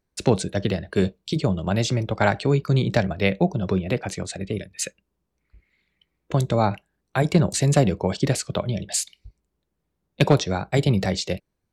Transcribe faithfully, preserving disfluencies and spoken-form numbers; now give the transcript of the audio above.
スポーツだけではなく、企業のマネジメントから教育に至るまで多くの分野で活用されているんです。ポイントは、相手の潜在力を引き出すことにあります。コーチは相手に対して、